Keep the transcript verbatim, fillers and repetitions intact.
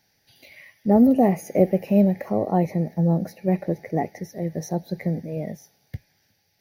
Nonetheless, it became a cult item amongst record collectors over subsequent years.